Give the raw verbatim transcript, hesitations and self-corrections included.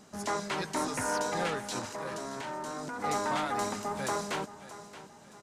It's a spiritual thing, a body thing.